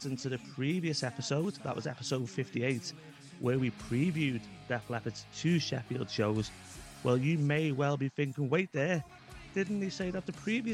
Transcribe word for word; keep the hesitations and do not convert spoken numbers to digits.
to the previous episode, that was episode fifty-eight, where we previewed Def Leppard's two Sheffield shows, well, you may well be thinking, wait there, didn't they say that the previous